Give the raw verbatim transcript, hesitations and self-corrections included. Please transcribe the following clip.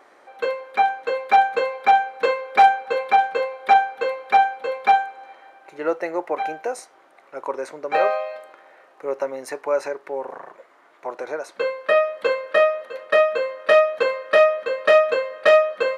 Aquí yo lo tengo por quintas, el acorde es un do menor, pero también se puede hacer por, por terceras.